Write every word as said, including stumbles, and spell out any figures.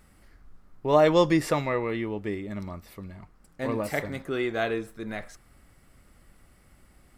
Well, I will be somewhere where you will be in a month from now. And technically, than. that is the next.